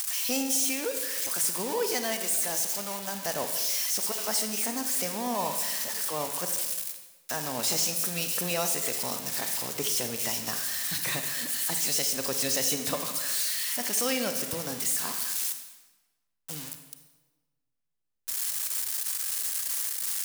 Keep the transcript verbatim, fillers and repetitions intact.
編集とかすごいじゃないですか。そこのなんだろう、そこの場所に行かなくてもなんかこうこあの写真組み、組み合わせてこうなんかこうできちゃうみたいな、なんかあっちの写真とこっちの写真となんかそういうのってどうなんですか？うん。